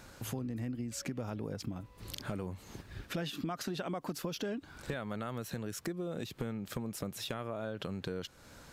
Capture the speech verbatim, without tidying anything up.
Von den Henry Skibbe. Hallo erstmal. Hallo. Vielleicht magst du dich einmal kurz vorstellen? Ja, mein Name ist Henry Skibbe, ich bin fünfundzwanzig Jahre alt und der